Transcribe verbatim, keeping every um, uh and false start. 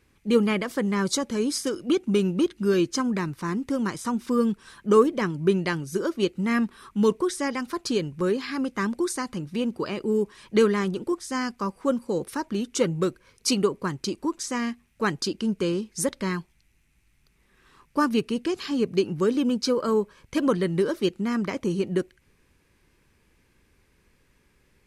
Điều này đã phần nào cho thấy sự biết mình biết người trong đàm phán thương mại song phương, đối đẳng bình đẳng giữa Việt Nam, một quốc gia đang phát triển với hai mươi tám quốc gia thành viên của e u, đều là những quốc gia có khuôn khổ pháp lý chuẩn mực, trình độ quản trị quốc gia, quản trị kinh tế rất cao. Qua việc ký kết hai hiệp định với Liên minh châu Âu, thêm một lần nữa Việt Nam đã thể hiện được